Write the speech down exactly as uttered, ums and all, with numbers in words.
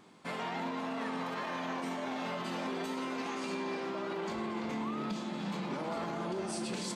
Now I was just